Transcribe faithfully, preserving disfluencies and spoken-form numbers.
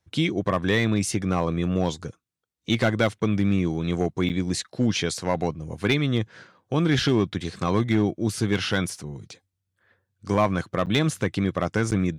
управляемый сигналами мозга. И когда в пандемию у него появилась куча свободного времени, он решил эту технологию усовершенствовать. Главных проблем с такими протезами